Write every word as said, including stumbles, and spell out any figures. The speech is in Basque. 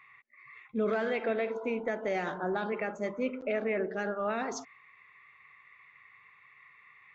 Lurralde kolektibitatea aldarrikatzetik, herri elkargoa eskatzen du.